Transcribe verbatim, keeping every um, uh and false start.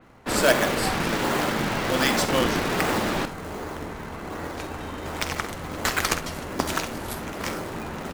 seconds for the explosion.